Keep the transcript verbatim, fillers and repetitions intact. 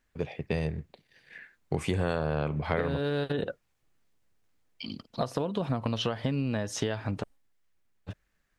الحيتان، وفيها البحيرة الملونة. آه، اصل برضو احنا كنا رايحين سياحة، انت